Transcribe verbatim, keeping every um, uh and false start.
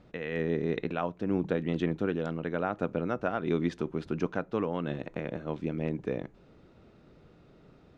e, e l'ha ottenuta, i miei genitori gliel'hanno regalata per Natale, io ho visto questo giocattolone e ovviamente